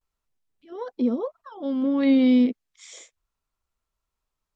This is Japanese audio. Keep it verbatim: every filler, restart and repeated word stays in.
よ、ような思い